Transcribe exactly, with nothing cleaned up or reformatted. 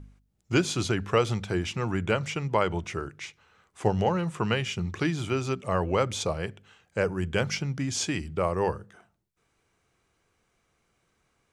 This is a presentation of Redemption Bible Church. For more information, please visit our website at redemption b c dot org.